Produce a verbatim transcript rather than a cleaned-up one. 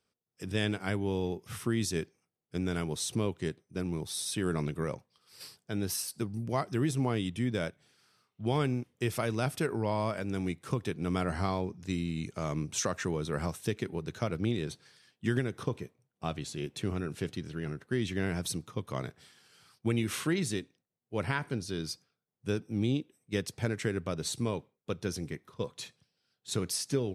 then I will freeze it, and then I will smoke it, then we'll sear it on the grill. And this the the reason why you do that, one, if I left it raw and then we cooked it, no matter how the um, structure was or how thick it, what the cut of meat is, you're going to cook it, obviously, at two hundred fifty to three hundred degrees. You're going to have some cook on it. When you freeze it, what happens is the meat gets penetrated by the smoke, but doesn't get cooked. So it's still